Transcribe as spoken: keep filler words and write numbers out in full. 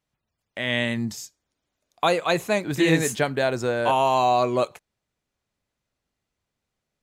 And I, I think was there anything that jumped out as a oh look.